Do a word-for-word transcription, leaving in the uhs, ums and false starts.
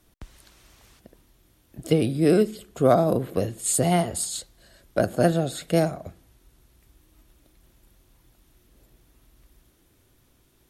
The youth drove with zest, but little skill.